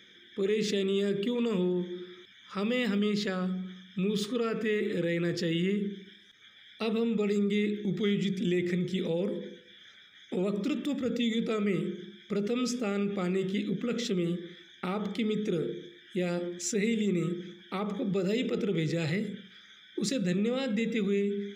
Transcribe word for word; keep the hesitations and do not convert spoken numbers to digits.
परेशानियाँ क्यों न हो, हमें हमेशा मुस्कुराते रहना चाहिए। अब हम बढ़ेंगे उपयोजित लेखन की ओर। वक्तृत्व प्रतियोगिता में प्रथम स्थान पाने के उपलक्ष्य में आपके मित्र या सहेली ने आपको बधाई पत्र भेजा है। उसे धन्यवाद देते हुए